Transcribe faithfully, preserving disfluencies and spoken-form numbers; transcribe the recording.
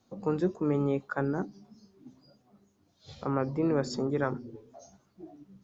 hakunze kumenyekana amadini basengeramo